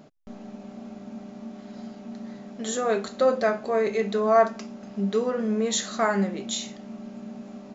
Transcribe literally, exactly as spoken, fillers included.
джой кто такой эдуард дурмишханович